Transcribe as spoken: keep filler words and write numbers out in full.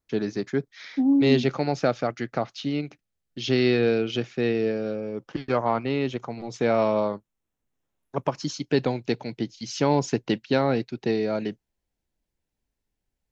j'ai les études. Mais Oui. j'ai commencé à faire du karting. J'ai euh, j'ai fait euh, plusieurs années. J'ai commencé à, à participer dans des compétitions. C'était bien et tout est allé